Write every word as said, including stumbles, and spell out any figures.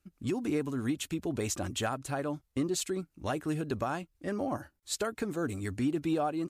You'll be able to reach people based on job title, industry, likelihood to buy, and more. Start converting your B two B audience